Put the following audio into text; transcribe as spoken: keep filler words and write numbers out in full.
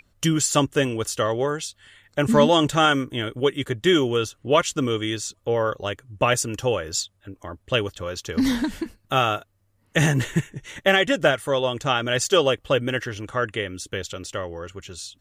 do something with Star Wars. And for mm-hmm. a long time, you know, what you could do was watch the movies or like buy some toys and or play with toys too. uh, and and I did that for a long time, and I still like play miniatures and card games based on Star Wars, which is